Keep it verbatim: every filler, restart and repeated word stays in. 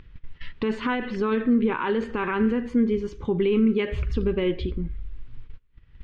Deshalb sollten wir alles daran setzen, dieses Problem jetzt zu bewältigen.